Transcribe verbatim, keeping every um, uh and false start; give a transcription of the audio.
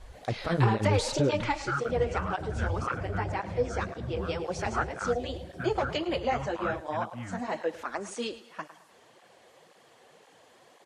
呃，在今天開始今天的講堂之前，我想跟大家分享一點點我小小的經歷。呢個經歷咧，就讓我真係去反思嚇。